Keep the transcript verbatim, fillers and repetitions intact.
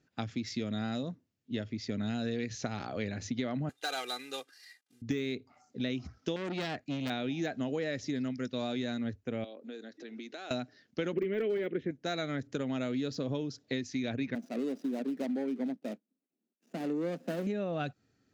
aficionado y aficionada debe saber. Así que vamos a estar hablando de la historia y la vida. No voy a decir el nombre todavía de, nuestro, de nuestra invitada, pero primero voy a presentar a nuestro maravilloso host, el Cigarrican. Saludos, Cigarrican. Bobby, ¿cómo estás? Saludos, Sergio.